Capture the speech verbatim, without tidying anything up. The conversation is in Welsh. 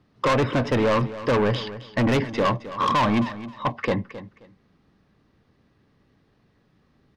Goruwch naturiol, dywyll, enghreifftiol, choed, hopcyn.